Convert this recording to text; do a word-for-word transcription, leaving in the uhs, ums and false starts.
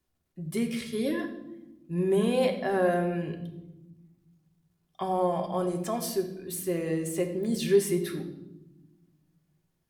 D'écrire, mais hem en en étant ce ce cette Miss Je sais tout.